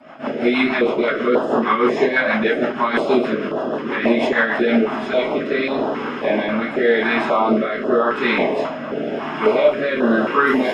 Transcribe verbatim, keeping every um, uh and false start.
He has got both from OSHA and different places, and, and he shares them with the safety team, and then we carry this on back to our teams. We have had an improvement